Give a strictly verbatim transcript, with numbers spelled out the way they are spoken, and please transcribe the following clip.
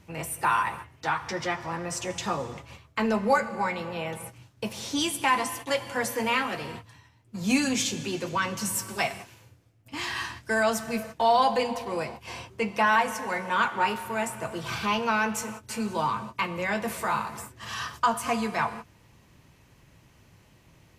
this guy, Doctor Jekyll and Mister Toad. And the wart warning is, if he's got a split personality, you should be the one to split. Girls, we've all been through it. The guys who are not right for us that we hang on to too long, and they're the frogs. I'll tell you about